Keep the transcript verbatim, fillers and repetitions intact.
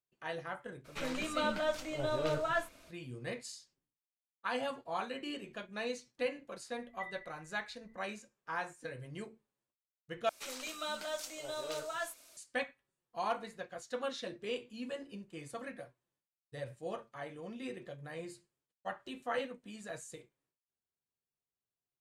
I'll have to recognize three units. I have already recognized ten percent of the transaction price as revenue because expect or which the customer shall pay even in case of return. Therefore, I'll only recognize forty-five rupees as sale.